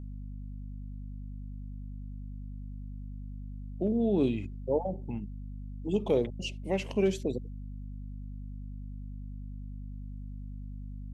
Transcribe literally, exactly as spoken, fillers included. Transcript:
Ui, top. Mas o quê? Vais, vais correr este.